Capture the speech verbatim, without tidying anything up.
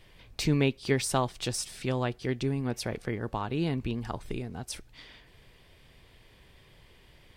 to make yourself just feel like you're doing what's right for your body and being healthy. And that's